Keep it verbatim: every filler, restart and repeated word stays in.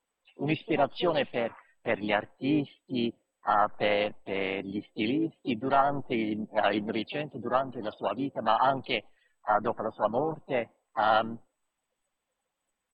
un'ispirazione per, per gli artisti, uh, per, per gli stilisti durante il, uh, il Novecento, durante la sua vita, ma anche uh, dopo la sua morte. Um,